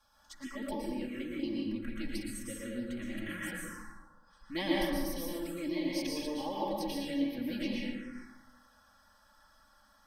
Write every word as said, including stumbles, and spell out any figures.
Typically, uranium produced instead of glutamic acid. Now, the cell D N A stores all of its genetic information